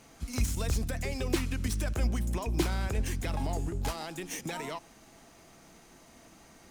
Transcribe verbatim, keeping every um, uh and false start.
East legends, there ain't no need to be stepping. We flow nining, got them all rewinding. Now they all